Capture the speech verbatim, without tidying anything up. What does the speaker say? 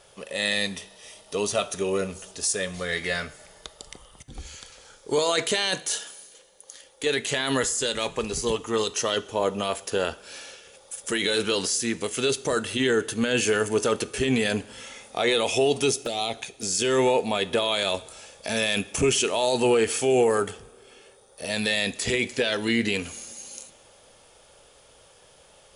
and those have to go in the same way again. Well, I can't get a camera set up on this little Gorilla tripod enough to for you guys to be able to see, but for this part here to measure without the pinion, I gotta hold this back, zero out my dial, and then push it all the way forward and then take that reading.